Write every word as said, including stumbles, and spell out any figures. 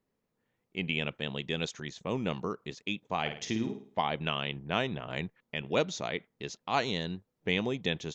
Indiana Family Dentistry's phone number is eight five two, five nine nine nine, and website is I N family dentist